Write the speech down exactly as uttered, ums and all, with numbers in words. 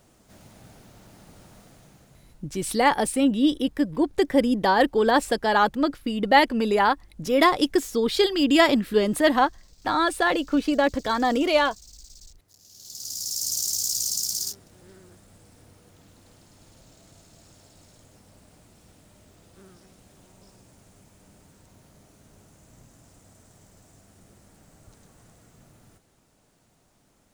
जिसलै असें गी इक गुप्त खरीदार कोला सकारात्मक फीडबैक मिलेआ जेह्ड़ा इक सोशल मीडिया इन्फ्लुएंसर हा तां साढ़ी खुशी दा ठकाना नेईं रेहा।